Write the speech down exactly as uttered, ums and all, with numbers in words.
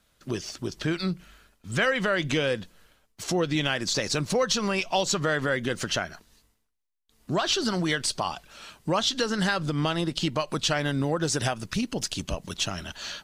with with Putin. Very, very good for the United States. Unfortunately, also very, very good for China. Russia's in a weird spot. Russia doesn't have the money to keep up with China, nor does it have the people to keep up with China.